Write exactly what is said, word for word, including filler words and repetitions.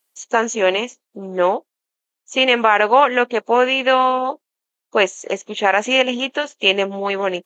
canciones, no. Sin embargo, lo que he podido, pues, escuchar así de lejitos, tiene muy bonito.